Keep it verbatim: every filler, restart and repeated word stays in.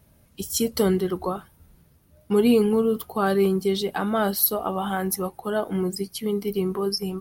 Icyitonderwa: Muri iyi nkuru twarengeje amaso abahanzi bakora umuziki w'indirimbo zihimbaza Imana.